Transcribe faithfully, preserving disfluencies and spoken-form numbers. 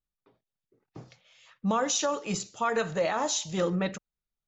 Marshall is part of the Asheville Metro.